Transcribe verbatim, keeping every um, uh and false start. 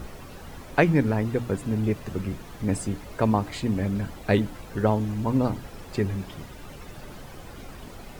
ꯑꯩꯅ ꯂꯥꯏꯟꯗ ꯐꯖꯅ ꯂꯦꯞꯇꯕꯒꯤ ꯉꯁꯤ ꯀꯃꯥꯛꯁꯤ ꯃꯦꯝꯅ ꯑꯩ ꯔꯥꯎꯟ ꯃꯉꯥ ꯆꯦꯜꯍꯟꯈꯤ꯫